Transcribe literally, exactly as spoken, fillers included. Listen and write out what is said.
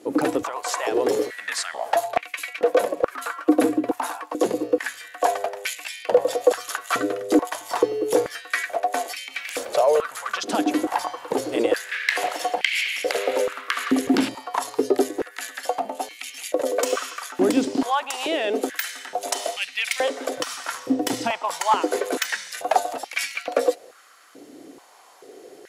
We'll cut the throat, stab him, and disarm him. That's all we're looking for. Just touch him. And yeah. We're just plugging in a different type of block.